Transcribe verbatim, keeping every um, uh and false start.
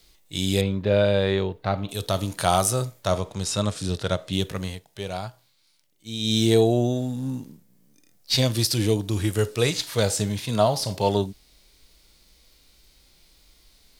E ainda eu tava, eu tava em casa, tava começando a fisioterapia para me recuperar. E eu tinha visto o jogo do River Plate, que foi a semifinal. São Paulo